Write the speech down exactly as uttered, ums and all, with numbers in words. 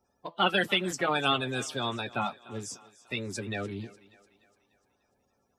other things going on in this film I thought was things of note.